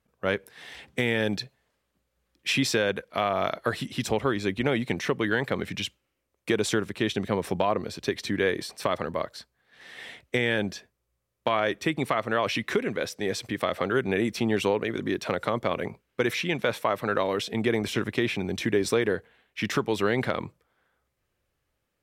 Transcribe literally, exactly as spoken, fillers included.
right? And she said, uh, or he, he told her, he's like, you know, you can triple your income if you just get a certification to become a phlebotomist. It takes two days. It's five hundred bucks. And by taking five hundred dollars, she could invest in the S and P five hundred, and at eighteen years old, maybe there'd be a ton of compounding. But if she invests five hundred dollars in getting the certification and then two days later, she triples her income,